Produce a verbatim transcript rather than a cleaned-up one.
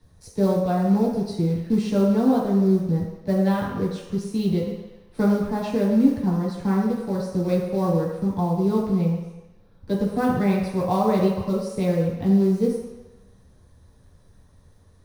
spilled by a multitude who showed no other movement than that which proceeded from the pressure of newcomers trying to force their way forward from all the openings. But the front ranks were already close serried and resist